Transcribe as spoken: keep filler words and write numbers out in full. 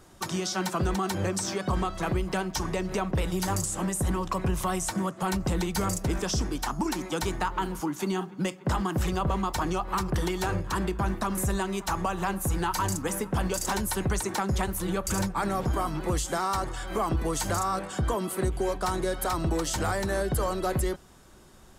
From the man, them straight come a Clarendon through them damn belly long. So me send out couple voice note pan telegram. If you shoot it a bullet, you get a handful finium. Make come and fling a bomb up on your ankle land. And the pantam so long it a balance in a hand. Rest it on your tonsil, press it and cancel your plan. And up ram push dog, ram push dog. Come for the coke and get ambush. Lionel Town got it.